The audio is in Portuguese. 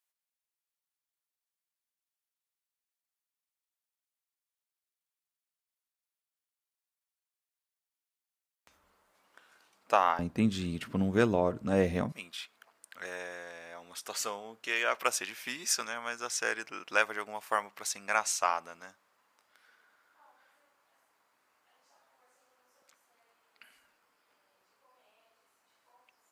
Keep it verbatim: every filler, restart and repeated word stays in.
Tá, entendi. Tipo, num velório, né? Realmente. É uma situação que é pra ser difícil, né? Mas a série leva de alguma forma pra ser engraçada, né?